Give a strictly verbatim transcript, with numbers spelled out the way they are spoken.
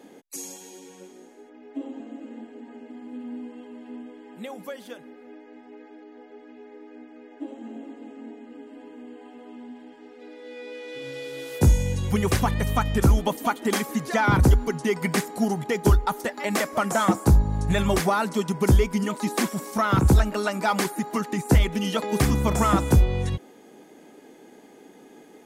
New Vision. bu ñu fàtte fàtte lu ba fàtte li fi jaar ñëpp a dégg discours de Gaulle after indépendance nel ma waal jooju ba léegi ñoo ngi ci suufu France lang-langaamu ci politicien duñu yokk souffrance